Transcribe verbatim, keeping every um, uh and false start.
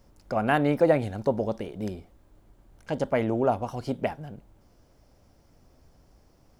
ก่อนหน้านี้ก็ยังเห็นทำตัวปกติดีก็จะไปรู้ล่ะว่าเขาคิดแบบนั้น